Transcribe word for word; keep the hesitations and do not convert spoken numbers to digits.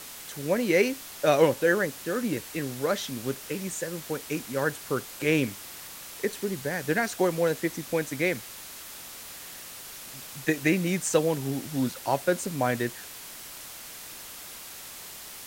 twenty-eighth, uh, oh, they're ranked thirtieth in rushing with eighty-seven point eight yards per game. It's pretty bad. They're not scoring more than fifty points a game. They, they need someone who who's offensive minded,